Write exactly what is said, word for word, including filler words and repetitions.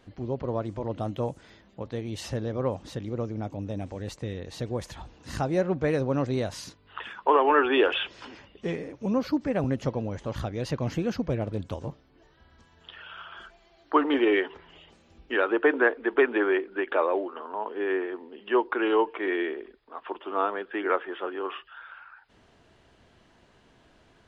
pudo probar y por lo tanto Otegi se libró, se libró de una condena por este secuestro. Javier Rupérez, buenos días. Hola, buenos días. Eh, ¿Uno supera un hecho como estos, Javier? ¿Se consigue superar del todo? Pues mire, mira, depende, depende de, de cada uno, ¿no? Eh, yo creo que afortunadamente y gracias a Dios